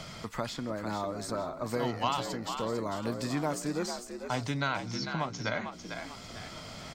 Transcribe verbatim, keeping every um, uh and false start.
Depression right now is uh, a very oh, wow. interesting storyline. Did you not see this? I did not. Did this come out today?